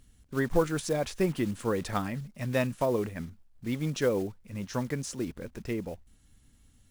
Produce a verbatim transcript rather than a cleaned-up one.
The reporter sat thinking for a time and then followed him, leaving Joe in a drunken sleep at the table.